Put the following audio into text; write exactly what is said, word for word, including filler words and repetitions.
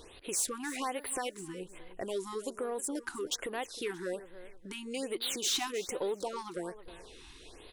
He swung her hat excitedly, and although the girls in the coach could not hear her, they knew that she shouted to old Oliver,